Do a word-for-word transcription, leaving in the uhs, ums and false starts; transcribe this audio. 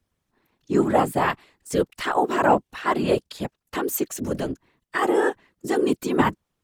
इउराजा जोबथा अभाराव फारियै खेबथाम सिक्स बुदों आरो जोंनि टीमआ